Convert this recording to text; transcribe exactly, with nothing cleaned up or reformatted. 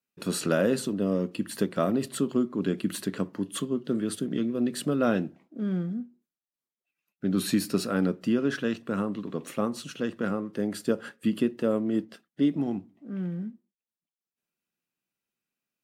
etwas leihst und er gibt es dir gar nicht zurück oder er gibt es dir kaputt zurück, dann wirst du ihm irgendwann nichts mehr leihen. Mhm. Wenn du siehst, dass einer Tiere schlecht behandelt oder Pflanzen schlecht behandelt, denkst du ja, wie geht der mit Leben um? Mhm.